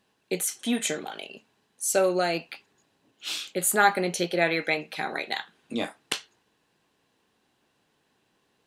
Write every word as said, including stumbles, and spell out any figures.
it's future money. So, like, it's not going to take it out of your bank account right now. Yeah.